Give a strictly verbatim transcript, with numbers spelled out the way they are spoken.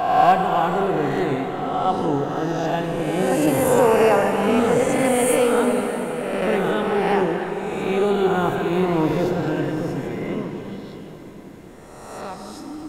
order order పెట్టి అప్పుడు ఈరోజు నేను చేసుకుంటాను